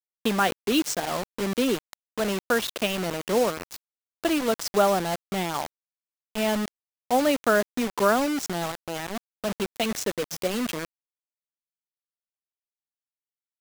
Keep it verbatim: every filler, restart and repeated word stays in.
He might be so, indeed, when he first came indoors, but he looks well enough now, and only for a few groans now and then when he thinks of his danger.